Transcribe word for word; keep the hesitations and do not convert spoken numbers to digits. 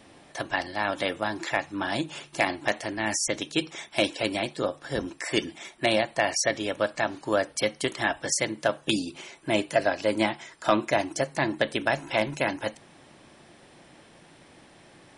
รัฐบาลลาวได้วางคาดหมายการพัฒนาเศรษฐกิจให้ขยายตัวเพิ่มขึ้นในอัตราเฉลี่ยบ่ต่ำกว่า เจ็ดจุดห้าเปอร์เซ็นต์ ต่อปีในตลอดระยะของการจัดตั้งปฏิบัติแผนการพัฒ